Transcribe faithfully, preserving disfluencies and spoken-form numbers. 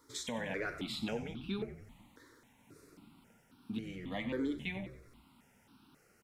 story, I got the snow Mewtwo, the regular Mewtwo,